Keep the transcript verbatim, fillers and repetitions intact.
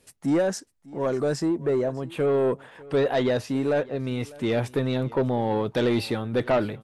tías o algo así, veía mucho, pues allá sí la, eh, mis tías tenían como televisión de cable.